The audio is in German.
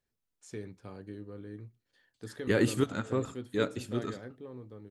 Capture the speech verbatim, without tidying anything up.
zehn Tage überlegen. Das können Ja, wir ich dann würde machen. Dann ich einfach, würde ja, vierzehn ich würde Tage es einplanen und dann